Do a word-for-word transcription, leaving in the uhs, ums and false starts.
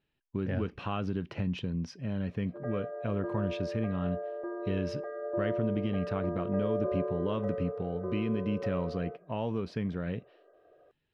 with, yeah. with positive tensions. And I think what Elder Cornish is hitting on is right from the beginning, talking about know the people, love the people, be in the details, like all those things, right?